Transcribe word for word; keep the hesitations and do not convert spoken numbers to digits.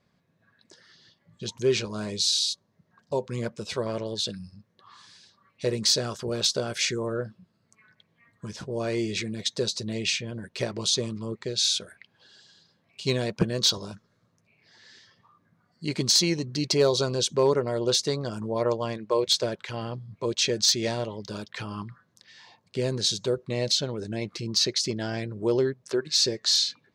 Just visualize opening up the throttles and heading southwest offshore with Hawaii as your next destination, or Cabo San Lucas, or Kenai Peninsula. You can see the details on this boat on our listing on waterline boats dot com, boatshed seattle dot com. Again, this is Dirk Nansen with a nineteen sixty-nine Willard thirty-six